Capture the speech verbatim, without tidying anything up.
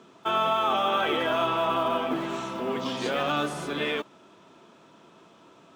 Будь счастлив.